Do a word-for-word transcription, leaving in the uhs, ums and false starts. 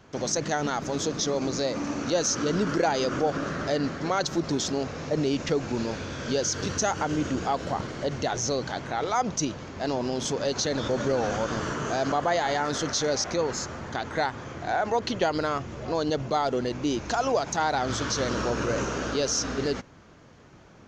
for second half nso kyerɛ mo say yes ye ni bra ye bo and match photos no na etwa gu no yes Peter Amidu Akwa edazil kakra Lamptey and ono nso e kyerɛ ne bobre wo ho no um baba ya ya nso kyerɛ skills kakra um Rocky Dwamena no onye bad on a day Kalu Atara nso kyerɛ ne bobre yes in a